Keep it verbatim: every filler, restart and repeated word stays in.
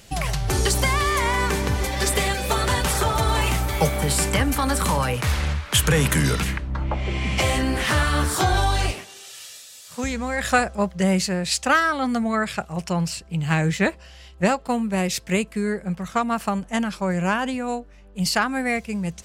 De stem, de stem van het Gooi. Op de Stem van het Gooi. Spreekuur. N H Gooi. Goedemorgen op deze stralende morgen, althans in Huizen. Welkom bij Spreekuur, een programma van N H Gooi Radio in samenwerking met